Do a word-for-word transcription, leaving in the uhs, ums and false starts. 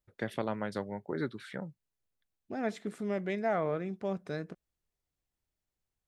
Quer falar mais alguma coisa do filme? Mano, acho que o filme é bem da hora e importante